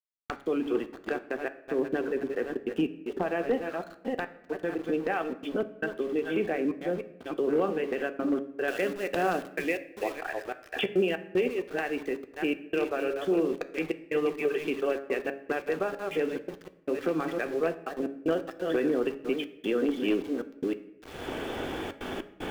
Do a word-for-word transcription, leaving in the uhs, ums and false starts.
აბსოლუტური უნაგრების ფარაზე უცებ წმინდა აღნიშნოთ სტუდიაში გაიმართა ტურვა ვეტერანთა მოსწრაფე და ჩემი აზრით არის ისრობა რომ თუ იდეოლოგიური სიტუაცია დამტარდება შეიძლება უფრო მასშტაბურად აღნიშნოთ ჩვენი ორი მილიონი იუზი